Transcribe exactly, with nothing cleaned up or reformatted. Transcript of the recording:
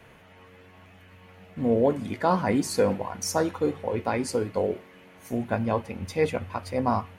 我依家喺上環西區海底隧道，附近有停車場泊車嗎